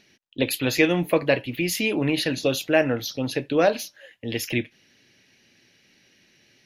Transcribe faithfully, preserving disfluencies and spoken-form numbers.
L'explosió d'un foc d'artifici uneix els dos plànols conceptuals en l'escriptura.